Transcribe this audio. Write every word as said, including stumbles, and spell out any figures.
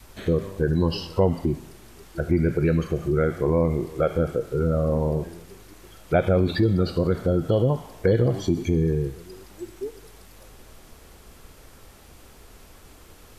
tenemos config, aquí le podríamos configurar el color, la, la, la traducción no es correcta del todo, pero sí que